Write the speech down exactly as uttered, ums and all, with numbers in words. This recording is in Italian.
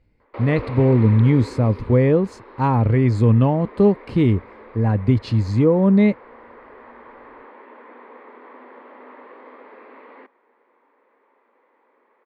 Netball New South Wales ha reso noto che la decisione